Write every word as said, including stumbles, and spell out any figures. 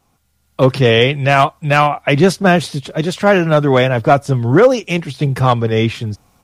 Okay, now now I just managed to I just tried it another way, and I've got some really interesting combinations